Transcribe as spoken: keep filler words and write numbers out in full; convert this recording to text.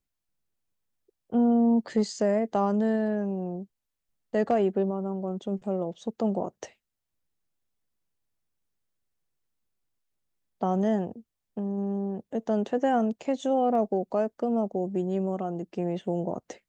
음, 글쎄, 나는 내가 입을 만한 건 좀 별로 없었던 것 같아. 나는, 음, 일단 최대한 캐주얼하고 깔끔하고 미니멀한 느낌이 좋은 것 같아.